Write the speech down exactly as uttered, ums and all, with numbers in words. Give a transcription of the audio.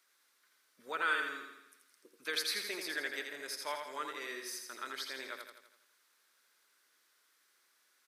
what I'm, there's two things you're going to get in this talk. One is an understanding of